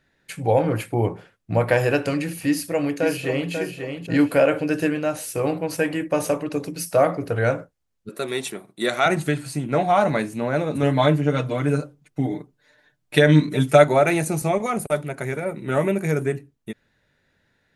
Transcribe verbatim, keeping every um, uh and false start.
futebol, meu, tipo, uma carreira tão difícil pra muita Isso pra muita gente gente. e o cara com determinação consegue passar por tanto obstáculo, tá ligado? Exatamente, meu. E é raro a gente ver, tipo assim, não raro, mas não é no- normal a gente ver jogadores, tipo, que é, ele tá agora em ascensão agora, sabe? Na carreira, melhor momento da carreira dele.